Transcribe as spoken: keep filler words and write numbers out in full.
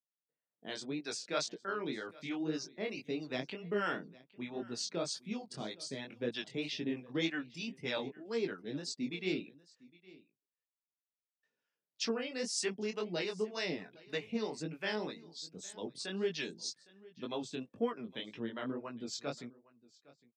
As we discussed earlier, fuel is anything that can burn. We will discuss fuel types and vegetation in greater detail later in this D V D. Terrain is simply the lay of the land, the hills and valleys, the slopes and ridges. The most important thing to remember when discussing